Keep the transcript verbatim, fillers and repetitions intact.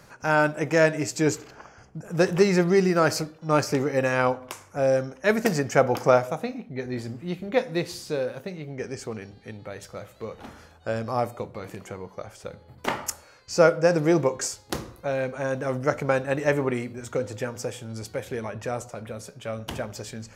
And again, it's just, th these are really nice, nicely written out. Um, everything's in treble clef. I think you can get these in, you can get this, uh, I think you can get this one in, in bass clef, but um, I've got both in treble clef. So, so they're the real books. Um, and I would recommend any, everybody that's going to jam sessions, especially like jazz type jazz, jam, jam sessions,